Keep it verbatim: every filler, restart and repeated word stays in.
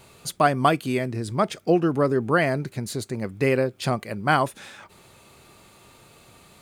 by Mikey and his much older brother Brand, consisting of Data, Chunk, and Mouth,